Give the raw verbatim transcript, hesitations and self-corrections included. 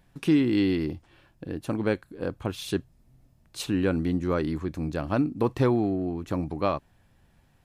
특히 천구백팔십칠 년 민주화 이후 등장한 노태우 정부가